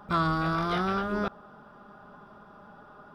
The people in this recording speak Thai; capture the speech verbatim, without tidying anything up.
อ๋ออยากให้มันดูแบบ